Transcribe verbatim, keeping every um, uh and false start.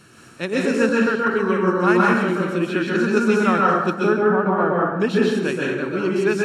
And isn't this church, let me remind you, City Church, isn't this even our, the third part of our mission statement, that we exist